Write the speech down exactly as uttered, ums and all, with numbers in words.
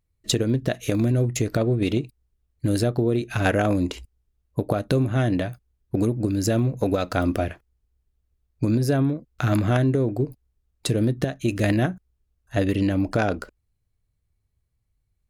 kilomita emwe n'obucweka bubiri nooza kuba ori aha roundi. Okwata omuhanda ogurikugumizamu ogwa Kampala. Gumizamu aha muhanda ogu kilomita igana abiri na mukaaga.